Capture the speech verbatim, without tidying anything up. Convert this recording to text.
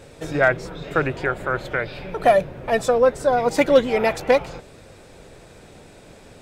Yeah, it's pretty clear first pick. Okay, and so let's uh, let's take a look at your next pick.